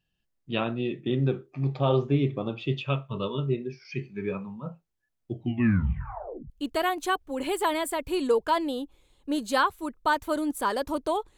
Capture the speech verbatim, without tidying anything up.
Yani benim de bu tarz değil. Bana bir şey çarpmadı ama benim de şu şekilde bir anım var. Okuldayım. इतरांच्या पुढे जाण्यासाठी लोकांनी मी ज्या फुटपाथवरून चालत होतो